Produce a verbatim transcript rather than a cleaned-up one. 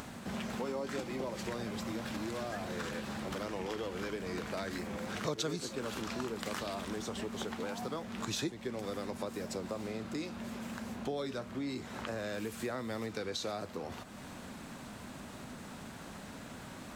Poi oggi arriva la scuola investigativa e andranno loro a vedere nei dettagli. Oh, Vedete che la struttura è stata messa sotto sequestro, qui sì, finché non verranno fatti accertamenti. Poi da qui eh, le fiamme hanno interessato